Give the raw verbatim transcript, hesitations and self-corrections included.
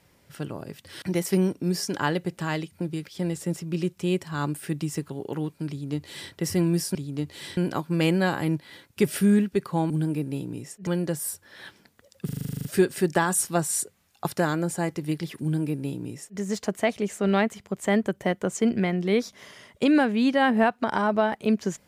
verläuft. Und deswegen müssen alle Beteiligten wirklich eine Sensibilität haben für diese roten Linien. Deswegen müssen Linien auch Männer ein Gefühl bekommen, unangenehm ist. Das für, für das, was auf der anderen Seite wirklich unangenehm ist. Das ist tatsächlich so, neunzig Prozent der Täter sind männlich. Immer wieder hört man aber im Zusammenhang